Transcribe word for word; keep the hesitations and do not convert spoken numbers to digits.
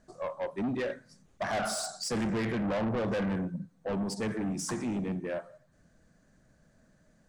uh, of India, perhaps celebrated longer than in almost every city in India.